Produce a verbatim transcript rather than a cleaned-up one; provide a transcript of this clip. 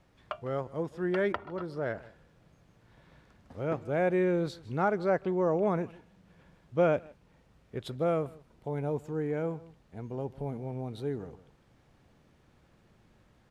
Well, oh three eight, what is that? Well, that is not exactly where I want it, but it's above zero point zero three zero and below zero point one one zero.